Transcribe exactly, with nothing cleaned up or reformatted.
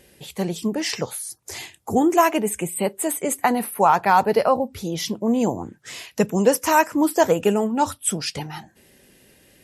richterlichen Beschluss. Grundlage des Gesetzes ist eine Vorgabe der Europäischen Union. Der Bundestag muss der Regelung noch zustimmen.